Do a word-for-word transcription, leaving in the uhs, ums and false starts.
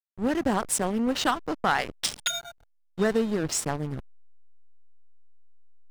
What about selling with Shopify? Whether you're selling